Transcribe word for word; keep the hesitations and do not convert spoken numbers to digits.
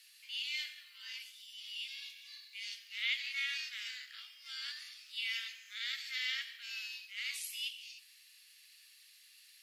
Bismillahirrahmanirrahim. Dengan nama Allah yang Maha Pengasih.